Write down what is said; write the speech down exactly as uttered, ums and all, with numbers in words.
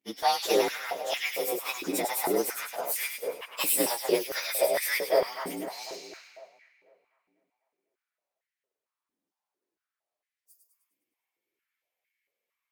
y puede que la muchas salud eso es lo que